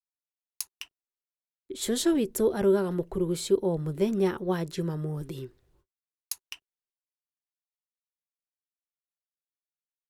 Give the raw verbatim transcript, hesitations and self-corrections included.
Cũcũ witũ arugaga mũkurugucio o mũthenya wa Jumamothi.